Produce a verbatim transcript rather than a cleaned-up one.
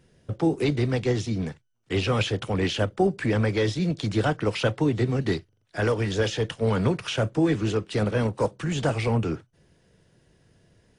chapeaux et des magazines. Les gens achèteront les chapeaux, puis un magazine qui dira que leur chapeau est démodé. Alors ils achèteront un autre chapeau et vous obtiendrez encore plus d'argent d'eux.